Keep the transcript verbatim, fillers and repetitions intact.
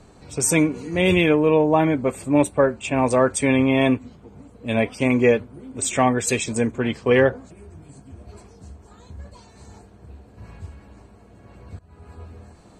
So this thing may need a little alignment, but for the most part, channels are tuning in, and I can get the stronger stations in pretty clear.